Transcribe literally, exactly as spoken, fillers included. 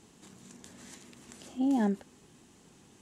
Okay, I'm